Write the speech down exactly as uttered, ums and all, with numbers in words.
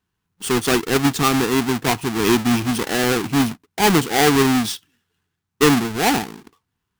So it's like every time that anything pops up with A B, he's all he's almost always in the wrong.